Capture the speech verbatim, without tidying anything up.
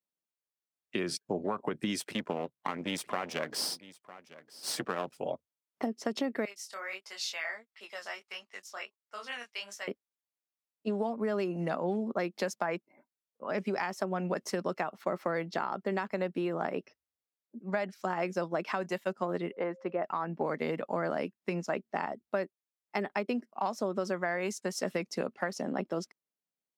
is to work with these people on these projects. These projects, super helpful. That's such a great story to share, because I think it's like, those are the things that you won't really know, like just by, if you ask someone what to look out for for a job, they're not going to be like red flags of like how difficult it is to get onboarded or like things like that. But, and I think also those are very specific to a person, like those